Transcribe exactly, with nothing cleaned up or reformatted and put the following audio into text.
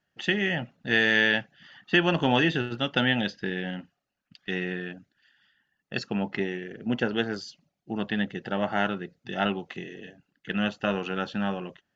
Sí, eh, sí, bueno, como dices, ¿no? También este, eh, es como que muchas veces uno tiene que trabajar de, de algo que, que no ha estado relacionado a lo que